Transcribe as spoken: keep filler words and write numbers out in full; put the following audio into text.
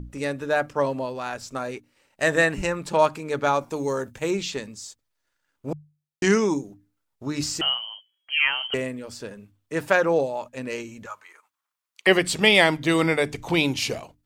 the end of that promo last night, and then him talking about the word patience. When do we see Danielson, if at all, in A E W? If it's me, I'm doing it at the Queen show.